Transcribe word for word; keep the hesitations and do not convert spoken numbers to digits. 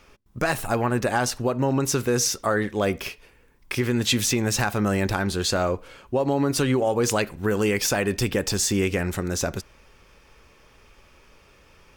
Beth, I wanted to ask, what moments of this are like, given that you've seen this half a million times or so, what moments are you always like really excited to get to see again from this episode?